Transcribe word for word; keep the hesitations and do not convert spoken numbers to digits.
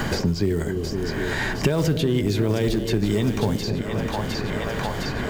Than zero. Delta G is related to the endpoint.